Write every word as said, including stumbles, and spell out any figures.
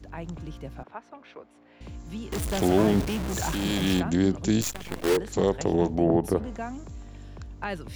eigentlich der Verfassungsschutz? Wie ist das A F D-Gutachten entstanden? Also